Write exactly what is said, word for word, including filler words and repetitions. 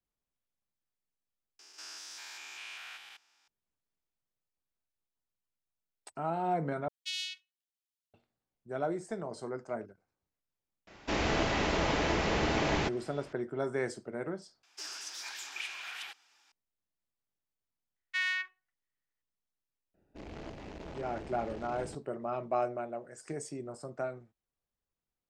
Ay, me van a... ¿Ya la viste? No, solo el tráiler. ¿Te gustan las películas de superhéroes? Ya, claro, nada de Superman, Batman. la- Es que sí, no son tan...